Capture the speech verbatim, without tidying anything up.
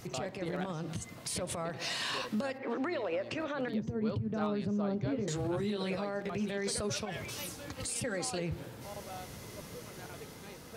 check every month so far. But really, at two hundred thirty-two dollars a month, it is really hard to be very social. Seriously.